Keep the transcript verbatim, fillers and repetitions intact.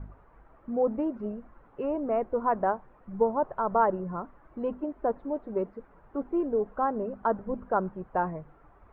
ਮੋਦੀ ਜੀ, ਇਹ ਮੈਂ ਤੁਹਾਡਾ ਬਹੁਤ ਆਭਾਰੀ ਹਾਂ, ਲੇਕਿਨ ਸੱਚਮੁੱਚ ਵਿੱਚ ਤੁਸੀਂ ਲੋਕਾਂ ਨੇ ਅਦਭੁਤ ਕੰਮ ਕੀਤਾ ਹੈ।